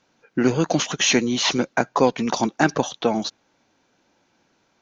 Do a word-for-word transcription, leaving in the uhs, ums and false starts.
Le reconstructionnisme accorde une grande importance